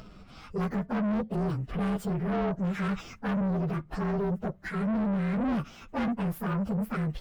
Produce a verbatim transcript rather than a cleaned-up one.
แล้วก็ต้นนี้เป็นแหล่งแพร่เชื้อโรคนะคะก็มีระดับคลอรีนตกค้างในน้ำเนี่ยตั้งแต่สองถึงสาม